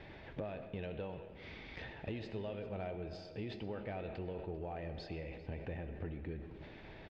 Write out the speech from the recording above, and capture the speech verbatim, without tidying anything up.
But, you know, don't, I used to love it when I was, I used to work out at the local Y M C A. Like, they had a pretty good